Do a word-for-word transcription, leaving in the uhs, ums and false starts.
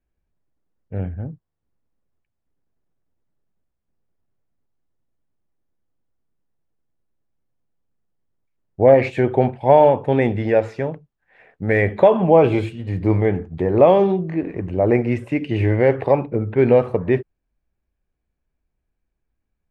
Mhm. Ouais, je te comprends ton indignation, mais comme moi, je suis du domaine des langues et de la linguistique, je vais prendre un peu notre